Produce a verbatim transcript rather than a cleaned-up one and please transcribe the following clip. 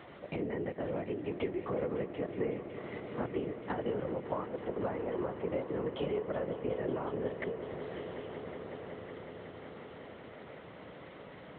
എന്താ പരിപാടി ഗിഫ്റ്റ് വിൽക്കുറവിലേക്ക് அப்படி அது ரொம்ப பார்க்கறதுக்கு பயங்கரமாக இருக்குது. நம்ம கேள்விப்படாத பேரெல்லாம் இருக்கு.